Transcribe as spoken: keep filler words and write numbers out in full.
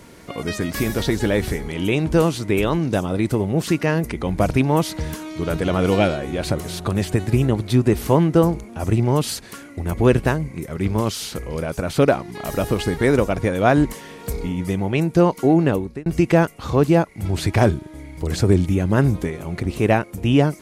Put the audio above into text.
Desde el ciento seis de la F M, Lentos de Onda Madrid, todo música que compartimos durante la madrugada. Y ya sabes, con este Dream of You de fondo abrimos una puerta y abrimos hora tras hora. Abrazos de Pedro García de Val y de momento una auténtica joya musical. Por eso del diamante, aunque dijera día